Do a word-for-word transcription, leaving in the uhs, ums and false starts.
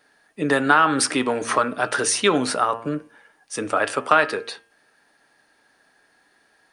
in der Namensgebung von Adressierungsarten sind weit verbreitet.